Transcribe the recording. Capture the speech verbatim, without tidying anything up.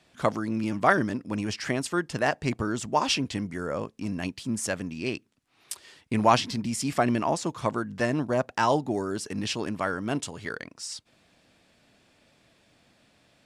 covering the environment when he was transferred to that paper's Washington bureau in nineteen seventy-eight. In Washington, D C, Feineman also covered then-Rep Al Gore's initial environmental hearings.